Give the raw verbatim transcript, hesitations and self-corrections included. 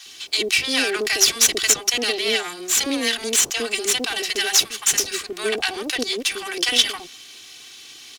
Et puis, euh, l'occasion s'est présentée d'aller à un séminaire mixte organisé par la Fédération française de football à Montpellier, durant lequel j'ai rencontré